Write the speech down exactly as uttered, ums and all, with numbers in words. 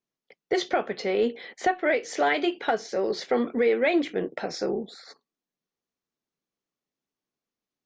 This property separates sliding puzzles from rearrangement puzzles.